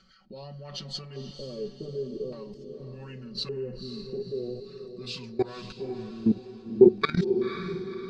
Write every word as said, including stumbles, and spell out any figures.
While I'm watching Sunday, uh, Sunday uh, morning and Sunday afternoon football, this is what I told you.